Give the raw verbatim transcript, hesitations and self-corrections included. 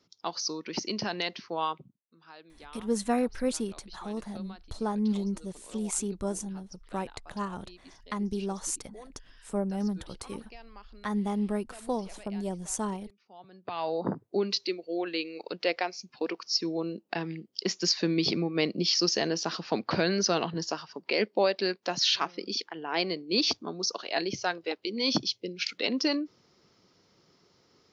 auch so durchs Internet vor einem halben Jahr. It was very pretty to behold him plunge into the fleecy bosom of a bright cloud and be lost in it for a moment or two, and then break forth from the other side. Formenbau und dem Rohling und der ganzen Produktion ähm, ist es für mich im Moment nicht so sehr eine Sache vom Können, sondern auch eine Sache vom Geldbeutel. Das schaffe ich alleine nicht. Man muss auch ehrlich sagen, wer bin ich? Ich bin Studentin.